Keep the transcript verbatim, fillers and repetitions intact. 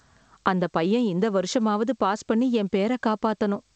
அந்த பையன் இந்த வருஷமாவது பாஸ் பண்ணி என் பேரை காப்பாத்தணும்.